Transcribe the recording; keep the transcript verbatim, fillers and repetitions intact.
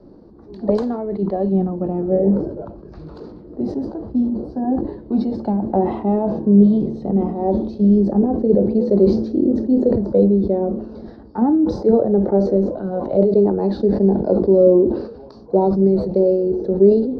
They didn't already dug in or whatever. This is the pizza. We just got a half meat and a half cheese. I'm about to get a piece of this cheese pizza because, baby, y'all, I'm still in the process of editing. I'm actually gonna upload Vlogmas Day three